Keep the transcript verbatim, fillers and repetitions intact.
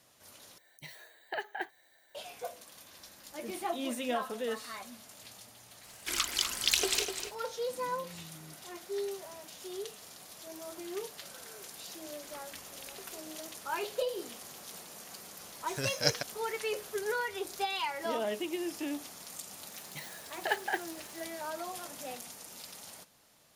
It's easy enough for this. Oh, she's out. Uh, he, uh, she, you know who? She was out. Are he? I think it's going to be flooded there. Look. Yeah, I think it is too. I think it's going to be flooded all over the place.